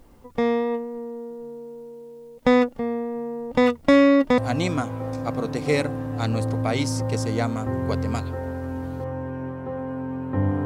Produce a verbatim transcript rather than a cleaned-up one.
Anima a proteger a nuestro país que se llama Guatemala.